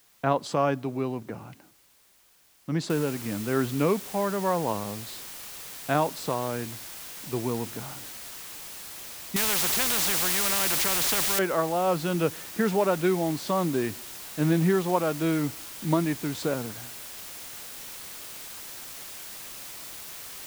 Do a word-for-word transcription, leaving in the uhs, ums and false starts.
outside the will of God. Let me say that again. There is no part of our lives outside the will of God. You know, there's a tendency for you and I to try to separate our lives into, here's what I do on Sunday, and then here's what I do Monday through Saturday.